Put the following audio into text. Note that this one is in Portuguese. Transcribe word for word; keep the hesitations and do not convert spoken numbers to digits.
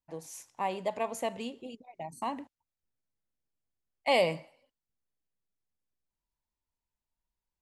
Aí dá pra você abrir e guardar, sabe? É.